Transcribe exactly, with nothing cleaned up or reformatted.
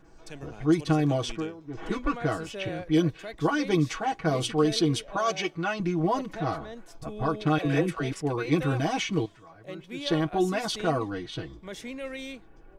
Three-time Australian Supercars champion, driving Trackhouse Racing's Project ninety-one car, a part-time entry for international drivers to sample NASCAR racing.